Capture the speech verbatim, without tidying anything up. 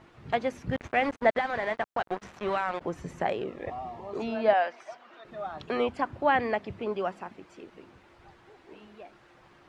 are just good friends na Diamond anaenda kuwa bosi wangu sasa hivi. Yes. Nitakuwa na kipindi Wasafi T V.